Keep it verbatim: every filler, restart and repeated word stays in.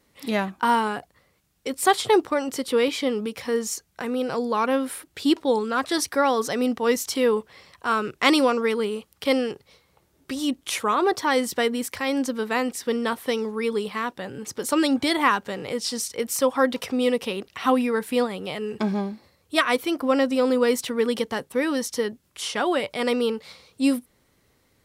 Yeah. Uh, it's such an important situation because, I mean, a lot of people, not just girls, I mean, boys too, um, anyone really, can be traumatized by these kinds of events when nothing really happens. But something did happen. It's just, it's so hard to communicate how you were feeling. And mm-hmm. yeah, I think one of the only ways to really get that through is to show it. And I mean, you've